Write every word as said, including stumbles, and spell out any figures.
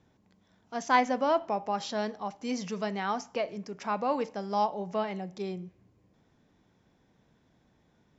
a sizeable proportion of these juveniles get into trouble with the law over and again